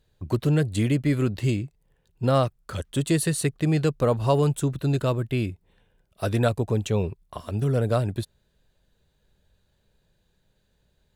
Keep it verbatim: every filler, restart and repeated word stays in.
తగ్గుతున్న జీడీపీ వృద్ధి నా ఖర్చు చేసే శక్తి మీద ప్రభావం చూపుతుంది కాబట్టి అది నాకు కొంచెం ఆందోళనగా అనిపిస్తోంది.